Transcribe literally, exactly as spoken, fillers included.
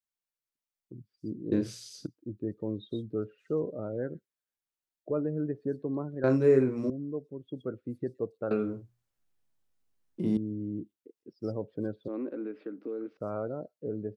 Sí, es, y te consulto yo, a ver, ¿cuál es el desierto más grande del mundo por superficie total? Y las opciones son el desierto del Sahara, el